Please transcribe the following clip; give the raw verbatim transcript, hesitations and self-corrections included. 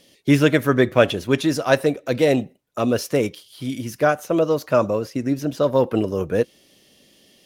He's looking for big punches, which is, I think, again, a mistake. He, he's got some of those combos. He leaves himself open a little bit.